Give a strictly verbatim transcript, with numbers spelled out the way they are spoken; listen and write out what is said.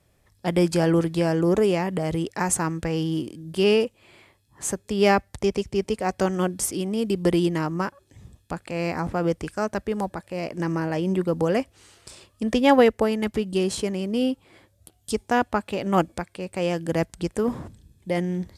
ada jalur-jalur ya dari A sampai G. Setiap titik-titik atau nodes ini diberi nama pakai alphabetical, tapi mau pakai nama lain juga boleh. Intinya waypoint navigation ini kita pakai node, pakai kayak grab gitu, dan